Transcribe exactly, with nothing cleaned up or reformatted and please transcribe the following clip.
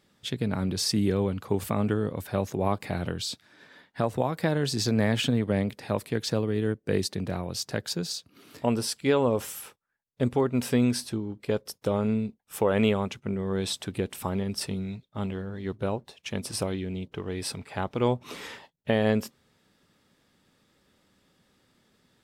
Chicken. I'm the C E O and co-founder of Health Wildcatters. Health Wildcatters is a nationally ranked healthcare accelerator based in Dallas, Texas. On the scale of important things to get done for any entrepreneur is to get financing under your belt. Chances are you need to raise some capital. And